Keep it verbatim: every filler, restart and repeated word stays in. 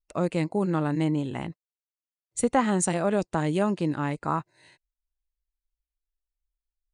oikein kunnolla nenilleen. Sitä hän sai odottaa jonkin aikaa,